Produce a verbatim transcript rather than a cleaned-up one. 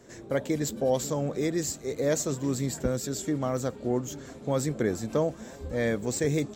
para que eles possam, eles, essas duas instâncias, firmar os acordos com as empresas. Então, é, você retira